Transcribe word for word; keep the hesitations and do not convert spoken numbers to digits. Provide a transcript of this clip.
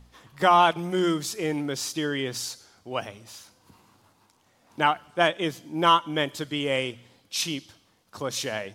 God moves in mysterious ways. Now, that is not meant to be a cheap cliche.